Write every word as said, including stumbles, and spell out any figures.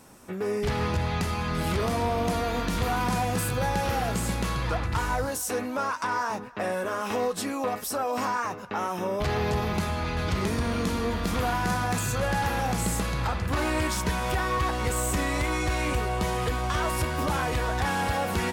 You're priceless, the iris in my eye, and I hold you up so high. I hold you priceless. I bridge the gap, you see, and I'll supply your every